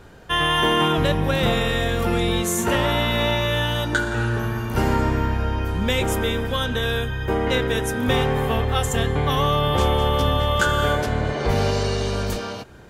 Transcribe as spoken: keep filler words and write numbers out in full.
Where we stand makes me wonder if it's meant for us at all.